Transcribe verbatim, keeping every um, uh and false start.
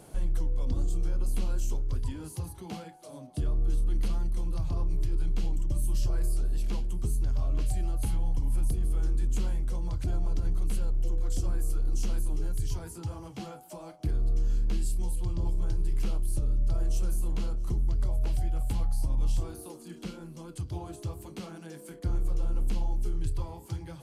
Hey, guck bei manchen wäre das falsch, doch bei dir ist das korrekt. Und ja, ich bin krank und da haben wir den Punkt. Du bist so scheiße, ich glaub du bist ne Halluzination. Du fährst tiefer in die Train, komm erklär mal dein Konzept. Du packst Scheiße in Scheiße und nennst die Scheiße danach Rap, fuck it. Ich muss wohl noch mal in die Klapse. Dein scheißer Rap, guck mein Kaufband wieder Fax. Aber scheiß auf die Pillen, heute brauch ich davon keine. Ich fick einfach deine Frau und fühl mich daraufhin gehalten.